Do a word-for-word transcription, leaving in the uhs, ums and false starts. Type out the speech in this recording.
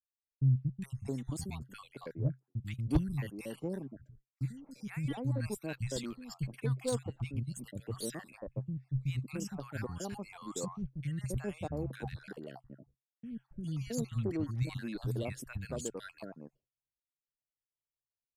Tenemos monólogo, pintura eterna. Y hay algunas tradiciones que creo que son dignas de conocer. Mientras adoramos a Dios en esta época de la vida. Hoy es el último día de la fiesta de los panes.